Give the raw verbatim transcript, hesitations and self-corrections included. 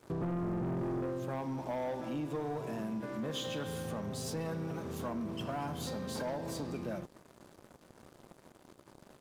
from all evil and mischief, from sin, from the traps and assaults of the devil.